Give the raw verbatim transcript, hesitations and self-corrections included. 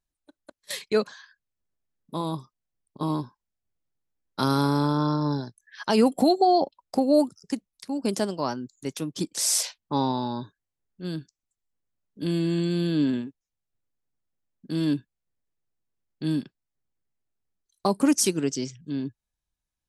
요, 어, 어, 아, 아, 요, 그거, 그거, 그, 그거 괜찮은 것 같은데, 좀 비, 어, 음, 음, 음, 음. 어, 그렇지, 그렇지. 음,